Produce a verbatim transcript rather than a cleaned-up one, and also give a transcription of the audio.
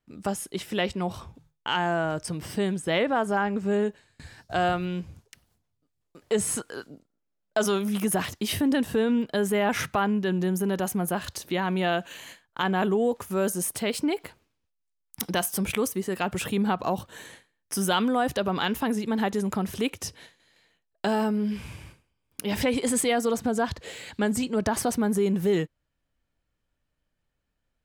was ich vielleicht noch äh, zum Film selber sagen will, ähm, ist, also wie gesagt, ich finde den Film äh, sehr spannend in dem Sinne, dass man sagt, wir haben ja analog versus Technik, das zum Schluss, wie ich es ja gerade beschrieben habe, auch zusammenläuft, aber am Anfang sieht man halt diesen Konflikt. Ähm, ja, vielleicht ist es eher so, dass man sagt, man sieht nur das, was man sehen will.